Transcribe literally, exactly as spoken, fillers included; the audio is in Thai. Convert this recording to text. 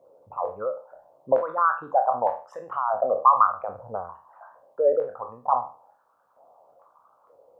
เผาเยอะมันก็ยากที่จะกำหนดเส้นทางกำหนดเป้าหมายการพัฒนาเลยเป็นเหตุผลที่ท